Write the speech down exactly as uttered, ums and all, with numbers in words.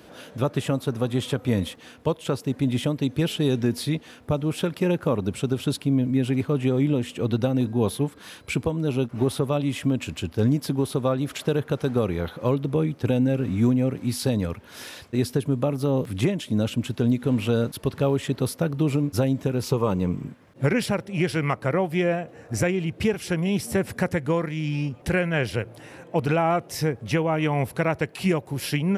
dwa tysiące dwudziesty piąty. Podczas tej pięćdziesiątej pierwszej edycji padły wszelkie rekordy. Przede wszystkim jeżeli chodzi o ilość oddanych głosów. Przypomnę, że głosowaliśmy, czy czytelnicy głosowali w czterech kategoriach. Old boy, trener, junior i senior. Jesteśmy bardzo wdzięczni naszym czytelnikom, że spotkało się to z tak dużym zainteresowaniem. Ryszard i Jerzy Makarowie zajęli pierwsze miejsce w kategorii trenerzy. Od lat działają w Karate Kyokushin,